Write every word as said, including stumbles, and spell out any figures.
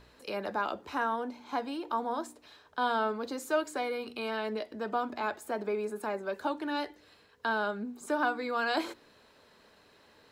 and about a pound heavy almost, um, which is so exciting. And the Bump app said the baby is the size of a coconut, um, so however you want to